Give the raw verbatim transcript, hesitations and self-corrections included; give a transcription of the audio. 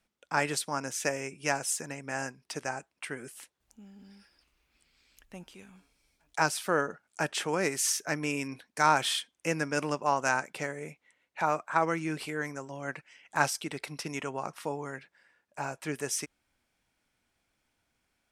I just want to say yes and amen to that truth. Mm. Thank you. As for a choice, I mean, gosh, in the middle of all that, Carrie, how how are you hearing the Lord ask you to continue to walk forward uh, through this season?